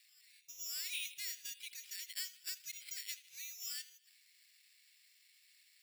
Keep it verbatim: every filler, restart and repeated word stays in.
Why is that logical? I'm, I'm pretty sure everyone